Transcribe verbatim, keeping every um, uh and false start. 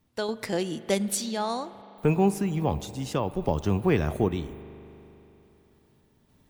都可以登记哦。本公司以往之绩效不保证未来获利。